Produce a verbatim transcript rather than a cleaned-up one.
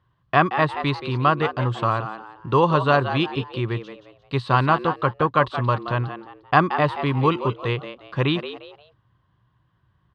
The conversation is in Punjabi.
ਐਮ ਐਸ ਪੀ ਸਕੀਮਾਂ ਦੇ ਅਨੁਸਾਰ ਦੋ ਹਜ਼ਾਰ ਵੀਹ ਇੱਕੀ ਵਿੱਚ ਕਿਸਾਨਾਂ ਤੋਂ ਘੱਟੋ ਘੱਟ ਸਮਰਥਨ ਐਮ ਐਸ ਪੀ ਮੁੱਲ ਉੱਤੇ ਖਰੀਫ